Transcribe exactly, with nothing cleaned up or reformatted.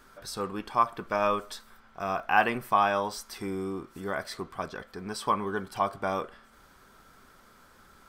episode, we talked about uh, adding files to your Xcode project. In this one, we're going to talk about